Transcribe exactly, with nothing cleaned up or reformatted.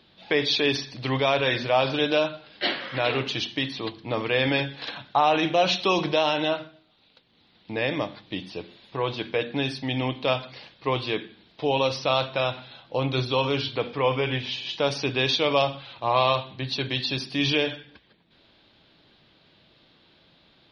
pet šest drugara iz razreda, naručiš picu na vreme, ali baš tog dana nema pice. Prođe petnaest minuta, prođe pola sata, onda zoveš da proveriš šta se dešava, a biće, biće, stiže.